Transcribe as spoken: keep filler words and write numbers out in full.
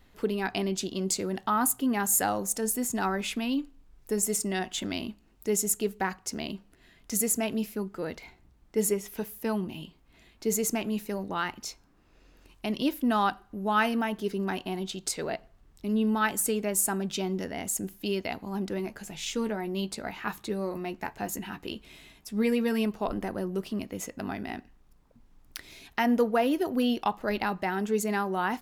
putting our energy into and asking ourselves, does this nourish me? Does this nurture me? Does this give back to me? Does this make me feel good? Does this fulfill me? Does this make me feel light? And if not, why am I giving my energy to it? And you might see there's some agenda there, some fear there. Well, I'm doing it because I should, or I need to, or I have to, or make that person happy. It's really, really important that we're looking at this at the moment. And the way that we operate our boundaries in our life